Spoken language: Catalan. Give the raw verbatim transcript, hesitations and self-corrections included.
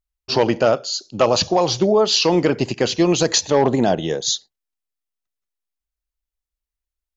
inusualitats, de les quals dues són gratificacions extraordinàries.